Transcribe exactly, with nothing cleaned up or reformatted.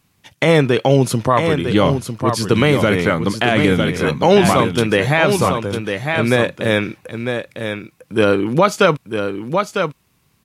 And they own some property, ja, own some property, which is the main ja, thing. De äger den liksom. They own something, they have something, they have and something, that, and and that and the what's the the what's the